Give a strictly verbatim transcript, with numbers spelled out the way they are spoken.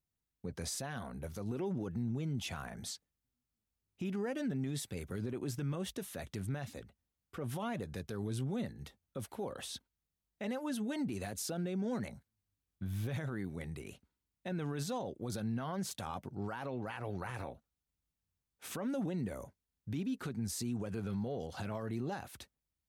with the sound of the little wooden wind chimes. He'd read in the newspaper that it was the most effective method, provided that there was wind, of course. And it was windy that Sunday morning. Very windy. And the result was a non-stop rattle, rattle, rattle. From the window, Bibi couldn't see whether the mole had already left,